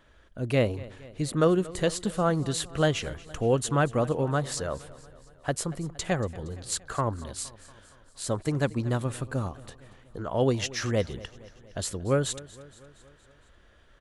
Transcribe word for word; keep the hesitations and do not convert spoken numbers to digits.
Again, his mode of testifying displeasure towards my brother or myself had something terrible in its calmness, something that we never forgot, and always dreaded as the worst